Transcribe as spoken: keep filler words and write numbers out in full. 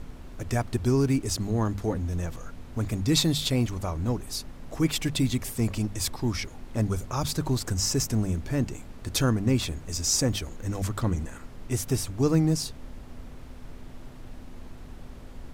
Adaptability is more important than ever. When conditions change without notice, quick strategic thinking is crucial. And with obstacles consistently impending, determination is essential in overcoming them. It's this willingness